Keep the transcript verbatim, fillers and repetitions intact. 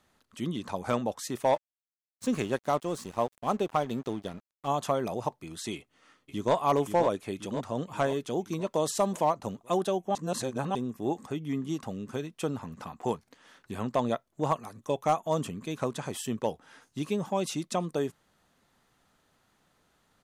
轉移投向莫斯科。星期日較早嘅時候，反對派領導人阿塞紐克表示，如果亞努科維奇總統係組建一個深化同歐洲關係嘅政府，佢願意同佢進行談判。而響當日，烏克蘭國家安全機構則係宣布，已經開始針對